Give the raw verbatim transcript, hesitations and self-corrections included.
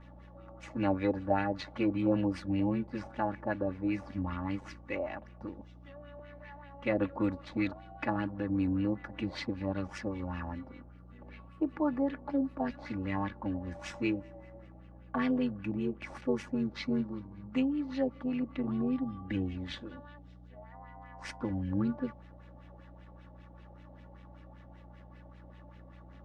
Na verdade, queríamos muito estar cada vez mais perto. Quero curtir cada minuto que estiver ao seu lado e poder compartilhar com você a alegria que estou sentindo desde aquele primeiro beijo. Estou muito